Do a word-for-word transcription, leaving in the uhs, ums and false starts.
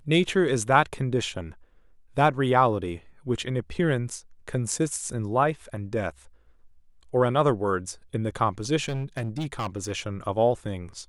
Nature is that condition, that reality, which in appearance consists in life and death, or in other words, in the composition and decomposition of all things.